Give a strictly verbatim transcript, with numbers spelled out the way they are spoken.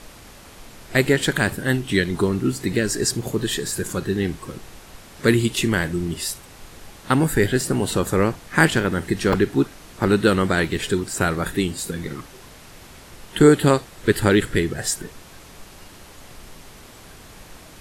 اگرچه قطعاً جیانی گندوز دیگه از اسم خودش استفاده نمی‌کنه، ولی هیچی معلوم نیست. اما فهرست مسافرها هر چقدر که جالب بود، حالا دانا برگشته بود سر وقت اینستاگرام. تویوتا به تاریخ پیوسته.